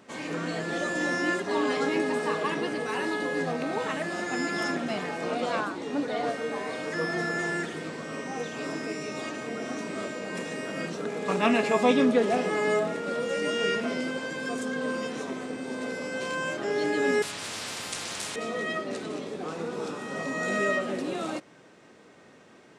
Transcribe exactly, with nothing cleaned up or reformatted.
Còn đó là số phí giống chưa vậy?